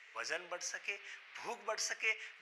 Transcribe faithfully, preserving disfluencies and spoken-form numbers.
वजन बढ़ सके, भूख बढ़ सके,